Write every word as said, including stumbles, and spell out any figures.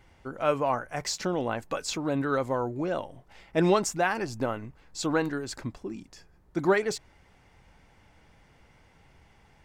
of our external life, but surrender of our will. And once that is done, surrender is complete. The greatest